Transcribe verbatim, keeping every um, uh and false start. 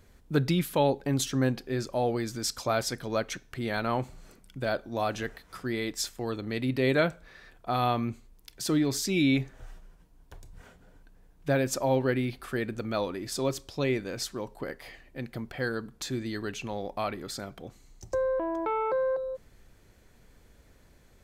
The default instrument is always this classic electric piano that Logic creates for the MIDI data. Um, so you'll see that it's already created the melody. So let's play this real quick and compare to the original audio sample.